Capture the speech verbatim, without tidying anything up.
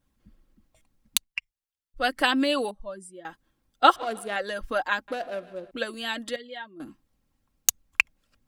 Ƒe kamee wòxɔ zia? Exɔ zia le ƒe akpe eve kple wuiadrelia me.